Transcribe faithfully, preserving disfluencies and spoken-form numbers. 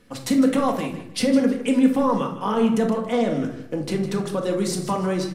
Tim McCarthy, chairman of Imupharma, I M M, and Tim talks about their recent fundraise